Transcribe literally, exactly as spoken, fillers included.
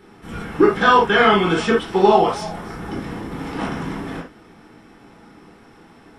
Rappel down when the ship's below us.